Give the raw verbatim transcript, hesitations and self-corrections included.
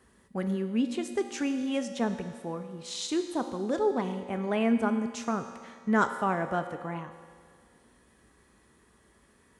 When he reaches the tree he is jumping for, he shoots up a little way and lands on the trunk, not far above the ground.